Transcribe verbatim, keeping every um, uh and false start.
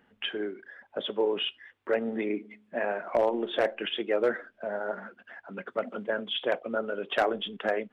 to, I suppose, bring the uh, all the sectors together, uh, and the commitment then stepping in at a challenging time